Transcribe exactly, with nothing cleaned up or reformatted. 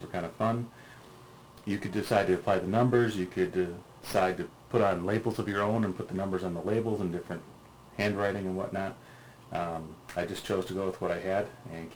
were kind of fun. You could decide to apply the numbers. You could decide to put on labels of your own and put the numbers on the labels in different handwriting and whatnot. Um, I just chose to go with what I had and